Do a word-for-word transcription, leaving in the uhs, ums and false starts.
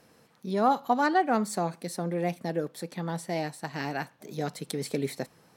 Ja, av alla de saker som du räknade upp så kan man säga så här att jag tycker vi ska lyfta